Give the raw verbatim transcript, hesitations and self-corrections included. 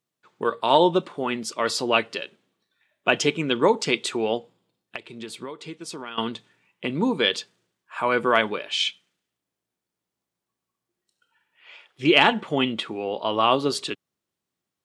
where all of the points are selected. By taking the rotate tool, I can just rotate this around and move it however I wish. The add point tool allows us to